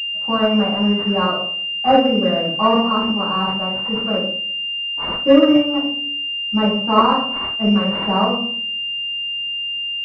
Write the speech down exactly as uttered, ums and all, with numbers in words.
pouring my energy out everywhere in all possible aspects, just like spilling my thoughts and myself